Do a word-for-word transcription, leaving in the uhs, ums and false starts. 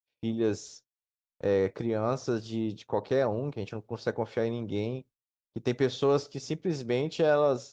filhas, é, crianças de, de qualquer um, que a gente não consegue confiar em ninguém. Que tem pessoas que simplesmente elas